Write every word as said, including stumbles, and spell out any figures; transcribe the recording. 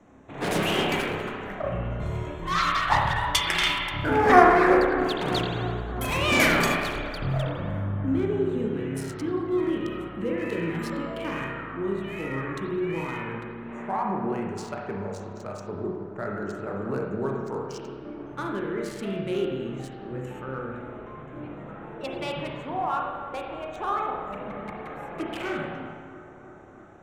Many humans still believe their domestic cat was born to be wild. Probably the second most successful group of predators that ever lived. We're the first. Others see babies with fur. If they could talk, they'd be a child. The cat